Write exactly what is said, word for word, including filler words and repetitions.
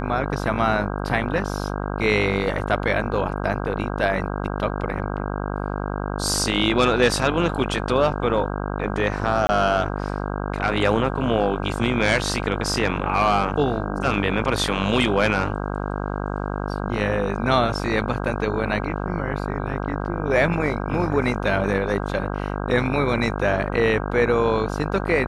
mal que se llama Timeless, que está pegando bastante ahorita en TikTok, por ejemplo. Sí, bueno, de ese álbum escuché todas, pero deja... había una como Give Me Mercy, creo que se llamaba. Uh. También me pareció muy buena. Yes, no, sí, es bastante buena. Give Me Mercy, like you do. Es muy, muy bonita, de verdad. Es muy bonita, eh, pero siento que